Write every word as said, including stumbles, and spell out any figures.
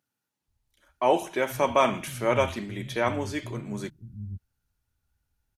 Auch der Verband fördert die Militärmusik und Musik